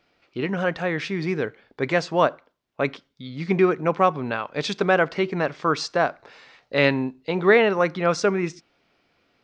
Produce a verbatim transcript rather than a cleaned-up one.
You didn't know how to tie your shoes either. But guess what? Like, you can do it no problem now. It's just a matter of taking that first step. And and granted, like, you know, some of these